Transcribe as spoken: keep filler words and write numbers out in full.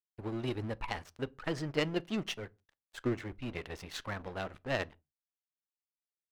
I will live in the past, the present, and the future," Scrooge repeated as he scrambled out of bed.